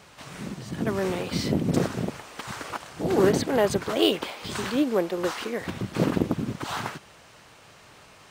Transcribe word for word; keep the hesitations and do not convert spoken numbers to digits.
Is that ever nice? Oh, this one has a blade. You need one to live here.